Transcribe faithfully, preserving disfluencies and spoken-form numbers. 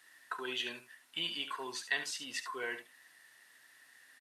equation E equals mc squared